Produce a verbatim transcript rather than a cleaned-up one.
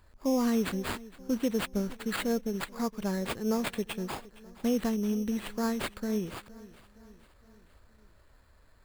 O Isis, who givest birth to serpents, crocodiles, and ostriches, may thy name be thrice praised.